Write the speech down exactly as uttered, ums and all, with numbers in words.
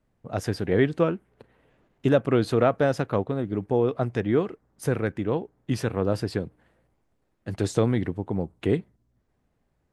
asesoría virtual, y la profesora apenas acabó con el grupo anterior, se retiró y cerró la sesión. Entonces todo mi grupo como, ¿qué?